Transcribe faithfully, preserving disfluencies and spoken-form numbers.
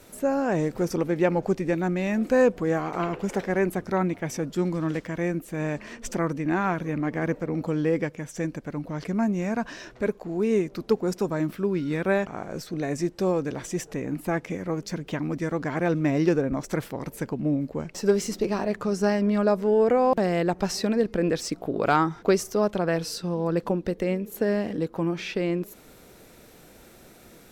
E questo lo viviamo quotidianamente, poi a, a questa carenza cronica si aggiungono le carenze straordinarie, magari per un collega che è assente per un qualche maniera, per cui tutto questo va a influire uh, sull'esito dell'assistenza che ero, cerchiamo di erogare al meglio delle nostre forze comunque. Se dovessi spiegare cos'è il mio lavoro, è la passione del prendersi cura, questo attraverso le competenze, le conoscenze.